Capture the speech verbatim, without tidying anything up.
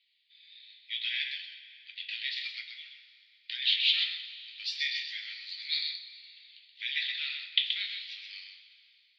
יודעת, הגיטריסט הדגול, גיא שושן, הבסיסט והזמר, ואלי חדד, תופף הזמר.